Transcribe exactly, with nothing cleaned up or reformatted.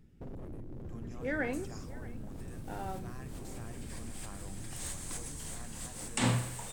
Earrings. Um,